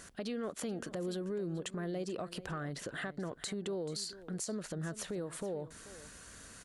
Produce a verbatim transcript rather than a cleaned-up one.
I do not think that there was a room which my lady occupied that had not two doors, and some of them had three or four.